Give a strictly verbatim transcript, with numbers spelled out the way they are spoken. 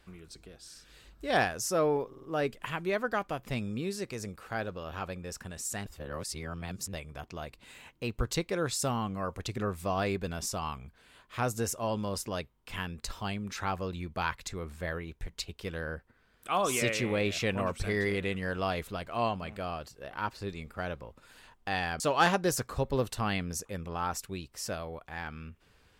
It's a guess. Yeah, so, like, have you ever got that thing? Music is incredible at having this kind of sense or or memes thing that, like, a particular song or a particular vibe in a song has this almost, like, can time travel you back to a very particular oh, yeah, situation yeah, yeah. or period yeah. in your life. Like, oh, my God, absolutely incredible. Um, so I had this a couple of times in the last week, so... um.